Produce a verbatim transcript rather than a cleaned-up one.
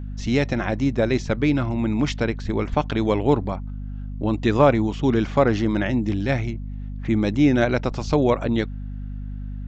سيات عديدة ليس بينهم من مشترك سوى الفقر والغربة وانتظار وصول الفرج من عند الله في مدينة لا تتصور أن يكون